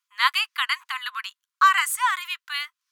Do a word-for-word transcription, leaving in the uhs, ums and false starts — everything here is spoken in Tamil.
நகைக்கடன் தள்ளுபடி அரசு அறிவிப்பு.